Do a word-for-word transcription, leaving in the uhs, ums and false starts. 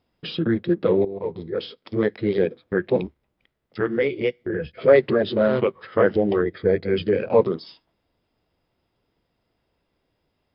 Security yes, for me, it is quite less now, but for very great as the others.